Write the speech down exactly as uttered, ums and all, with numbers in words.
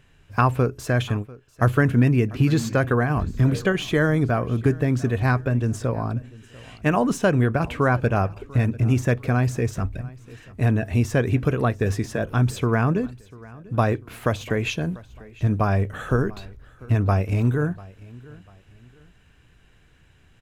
Alpha session, our friend from India, he just stuck around, and we started sharing about good things that had happened and so on. And all of a sudden, we were about to wrap it up, and, and he said, "Can I say something?" And he said, he put it like this. He said, "I'm surrounded by frustration and by hurt and by anger.